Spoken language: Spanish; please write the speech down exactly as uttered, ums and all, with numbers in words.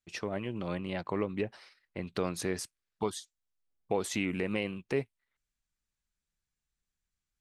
ocho años no venía a Colombia, entonces pos- posiblemente